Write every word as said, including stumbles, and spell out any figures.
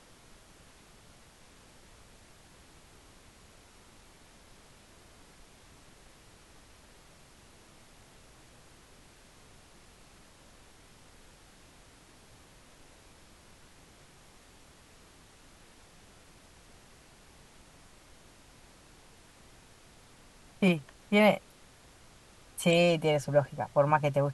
Sí, tiene, sí, tiene su lógica, por más que te guste.